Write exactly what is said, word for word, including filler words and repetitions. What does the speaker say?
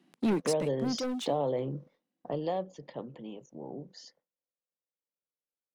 You expect Brothers, me, don't you? Darling, I love the company of wolves.